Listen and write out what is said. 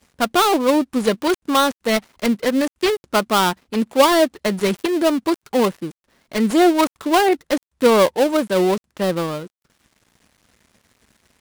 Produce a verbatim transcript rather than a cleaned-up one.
Papa wrote to the postmaster, and Ernestine's papa inquired at the Hindon post office, and there was quite a stir over the lost travelers.